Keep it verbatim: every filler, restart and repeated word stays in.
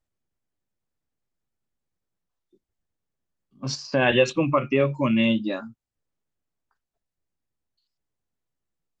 O sea, ya has compartido con ella.